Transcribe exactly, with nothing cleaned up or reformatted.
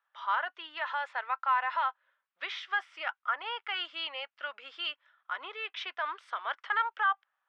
भारतीयः सर्वकारः विश्वस्य अनेकैः नेतृभिः अनिरीक्षितं समर्थनं प्राप्त।